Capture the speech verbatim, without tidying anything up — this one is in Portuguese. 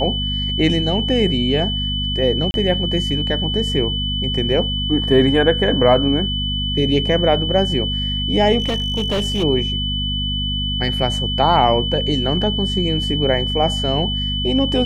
ele não teria, é, não teria acontecido o que aconteceu, entendeu? Teria era quebrado, né? Teria quebrado o Brasil. E aí o que, é que acontece hoje? A inflação tá alta, ele não tá conseguindo segurar a inflação e não tem